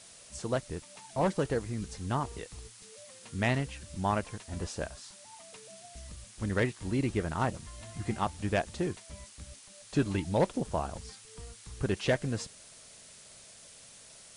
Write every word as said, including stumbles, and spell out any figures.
Select it, or select everything that's not it. Manage, monitor, and assess. When you're ready to delete a given item, you can opt to do that too. To delete multiple files, put a check in the